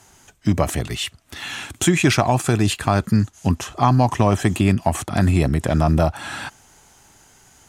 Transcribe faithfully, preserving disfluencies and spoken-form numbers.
überfällig. Psychische Auffälligkeiten und Amokläufe gehen oft einher miteinander.